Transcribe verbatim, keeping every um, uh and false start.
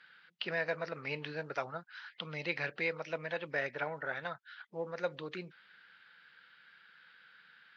कि मैं अगर मतलब मेन रीजन बताऊं ना, तो मेरे घर पे मतलब मेरा जो बैकग्राउंड रहा है ना, वो मतलब दो तीन